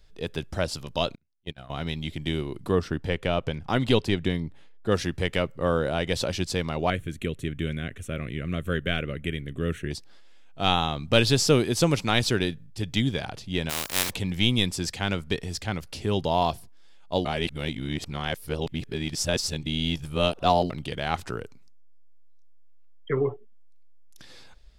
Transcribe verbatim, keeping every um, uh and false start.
at the press of a button. You know, I mean, you can do grocery pickup, and I'm guilty of doing grocery pickup, or I guess I should say my wife is guilty of doing that because I don't, I'm not very bad about getting the groceries. Um, but it's just so, it's so much nicer to, to do that, you know, and convenience is kind of, has kind of killed off a lot. You use knife, and get after it. Sure.